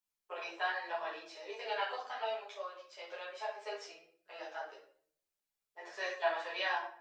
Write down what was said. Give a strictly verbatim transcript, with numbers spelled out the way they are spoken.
porque están en los boliches. Viste que en la costa no hay mucho boliche, pero en Villa Gesell sí, hay bastante. Entonces la mayoría